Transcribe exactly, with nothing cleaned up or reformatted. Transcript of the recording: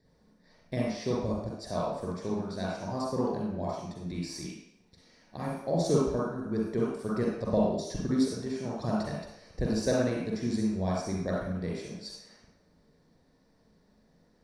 and Shilpa Patel from Children's National Hospital in Washington, D C I've also partnered with Don't Forget the Bubbles to produce additional content to disseminate the Choosing Wisely recommendations.